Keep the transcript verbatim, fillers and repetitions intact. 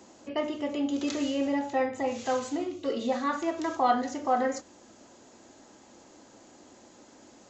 paper की cutting की थी तो ये मेरा फ्रंट साइड था उसमें, तो यहाँ से अपना कॉर्नर से कॉर्नर